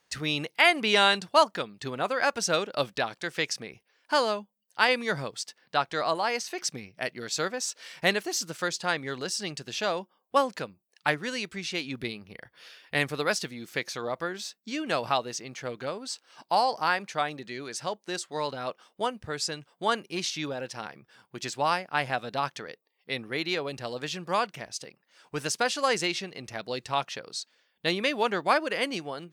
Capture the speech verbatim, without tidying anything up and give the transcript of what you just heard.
Between and beyond, welcome to another episode of Doctor Fix Me. Hello, I am your host, Doctor Elias Fix Me, at your service, and if this is the first time you're listening to the show, welcome. I really appreciate you being here. And for the rest of you fixer-uppers, you know how this intro goes. All I'm trying to do is help this world out one person, one issue at a time, which is why I have a doctorate in radio and television broadcasting, with a specialization in tabloid talk shows. Now you may wonder, why would anyone